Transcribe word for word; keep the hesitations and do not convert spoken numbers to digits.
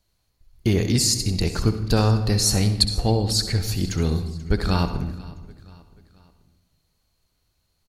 Er ist in der Krypta der Saint Paul's Cathedral begraben.